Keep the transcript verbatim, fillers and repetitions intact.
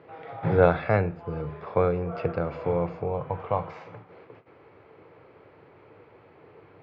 The hands pointed for four o'clock.